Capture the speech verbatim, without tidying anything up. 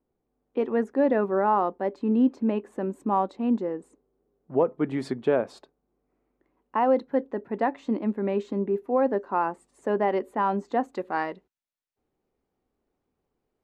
It was good overall, but you need to make some small changes. What would you suggest? I would put the production information before the cost so that it sounds justified.